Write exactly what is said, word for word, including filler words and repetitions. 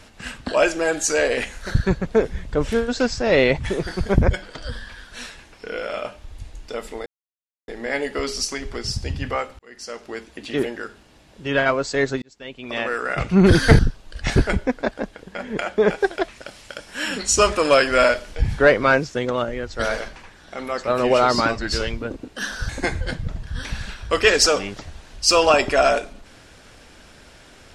Wise man say. Confucius say. Yeah, definitely. A man who goes to sleep with stinky butt wakes up with itchy dude, finger. Dude, I was seriously just thinking that. All the way around. Something like that. Great minds think alike, that's right. Yeah, I'm not so I don't know what our minds obviously. are doing, but... Okay, so, so like, uh,